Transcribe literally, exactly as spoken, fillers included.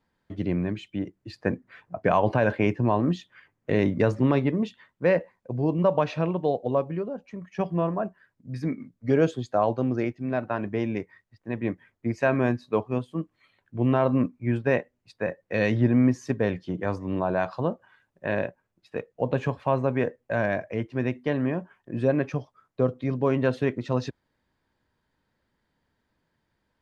gireyim demiş. Bir işte bir altı aylık eğitim almış. E, yazılıma girmiş ve bunda başarılı da olabiliyorlar. Çünkü çok normal. Bizim görüyorsun işte aldığımız eğitimlerde hani belli işte ne bileyim bilgisayar mühendisliği de okuyorsun. Bunlardan yüzde işte e, yirmisi belki yazılımla alakalı. E, işte o da çok fazla bir e, eğitime denk gelmiyor. Üzerine çok dört yıl boyunca sürekli çalışıp